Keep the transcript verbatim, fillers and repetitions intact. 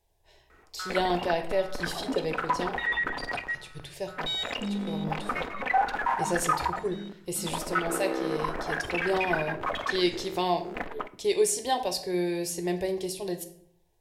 qui a un caractère qui fit avec le tien, tu peux tout faire, quoi. Tu peux vraiment tout faire. Et ça, c'est trop cool. Et c'est justement ça qui est, qui est trop bien, euh, qui, est, qui, enfin, qui est aussi bien parce que c'est même pas une question d'être